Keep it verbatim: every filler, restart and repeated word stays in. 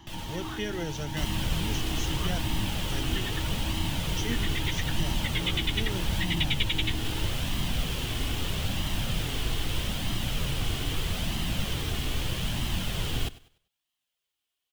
Вот первая загадка. Мышки сидят на ней. Учебники сидят. Но делают бумагу.